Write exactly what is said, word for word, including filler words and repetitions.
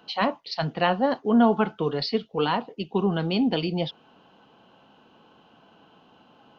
reixat, centrada, una obertura circular i coronament de línies.